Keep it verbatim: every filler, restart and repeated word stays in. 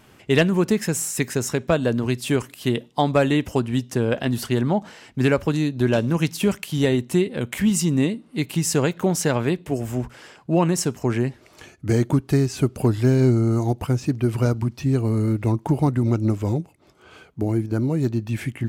Et la nouveauté, c'est que ça ne serait pas de la nourriture qui est emballée, produite euh, industriellement, mais de la, produ- de la nourriture qui a été euh, cuisinée et qui serait conservée pour vous. Où en est ce projet ? Ben, écoutez, ce projet, euh, en principe, devrait aboutir euh, dans le courant du mois de novembre. Bon, évidemment, il y a des difficultés